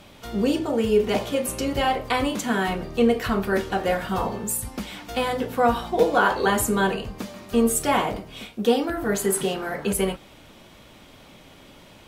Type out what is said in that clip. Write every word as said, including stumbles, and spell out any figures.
We believe that kids do that anytime in the comfort of their homes, and for a whole lot less money. Instead, Gamer versus Gamer is an